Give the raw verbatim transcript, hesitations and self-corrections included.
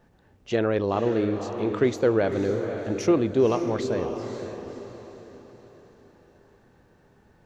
generate a lot of leads, increase their revenue, and truly do a lot more sales.